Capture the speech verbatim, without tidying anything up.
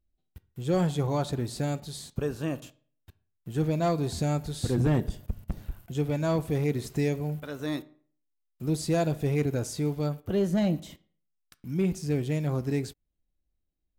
Jorge Rocha dos Santos. Presente. Juvenal dos Santos. Presente. Juvenal Ferreira Estevão. Presente. Luciana Ferreira da Silva. Presente. Mirtes Eugênio Rodrigues.